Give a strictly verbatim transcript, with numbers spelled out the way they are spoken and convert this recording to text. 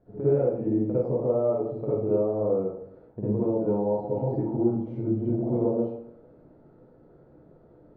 Super, et puis il est hyper sympa, tout se passe bien, euh, il y a une bonne ambiance, franchement c'est cool, je fais beaucoup de matchs.